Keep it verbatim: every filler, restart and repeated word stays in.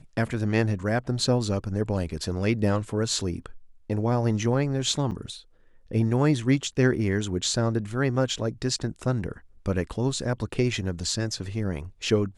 after the men had wrapped themselves up in their blankets and laid down for a sleep, and while enjoying their slumbers, a noise reached their ears which sounded very much like distant thunder, but a close application of the sense of hearing showed